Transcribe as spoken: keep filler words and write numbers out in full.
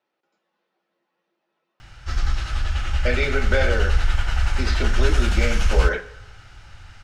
And even better, he's completely game for it.